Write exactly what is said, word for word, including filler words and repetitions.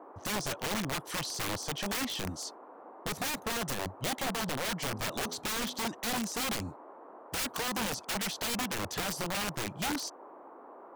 things that only work for sales situations. With Mack Weldon, you can build a wardrobe that looks polished in any setting. Mack Weldon is understated and tells the world that you